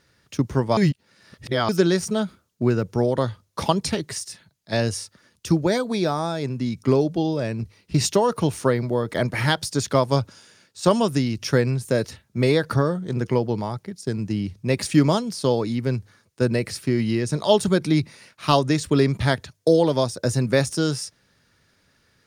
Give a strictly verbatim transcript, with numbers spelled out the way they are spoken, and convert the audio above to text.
to provide the listener with a broader context as to where we are in the global and historical framework, and perhaps discover some of the trends that may occur in the global markets in the next few months or even the next few years, and ultimately how this will impact all of us as investors.